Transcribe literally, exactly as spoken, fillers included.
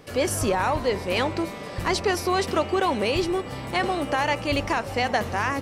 especial do evento, as pessoas procuram mesmo é montar aquele café da tarde